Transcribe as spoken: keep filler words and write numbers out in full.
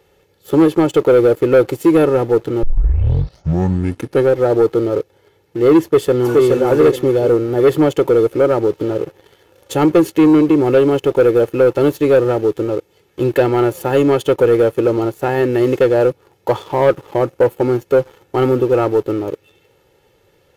Sumesh master కొరియోగ్రఫీలో కిసి గారు రాబోతున్నారు, నిఖిత గారు రాబోతున్నారు. లేడీ స్పెషల్ నుండి రాజలక్ష్మి గారు నగేష్ మాస్టర్ కొరియోగ్రఫీలో రాబోతున్నారు. ఛాంపియన్స్ టీం నుండి మనోజ్ మాస్టర్ కొరియోగ్రఫీలో తనుశ్రీ గారు రాబోతున్నారు. ఇంకా మన సాయి మాస్టర్ కొరియోగ్రఫీలో మన సాయి నైనిక గారు ఒక హాట్ హాట్ పర్ఫార్మెన్స్తో మన ముందుకు రాబోతున్నారు.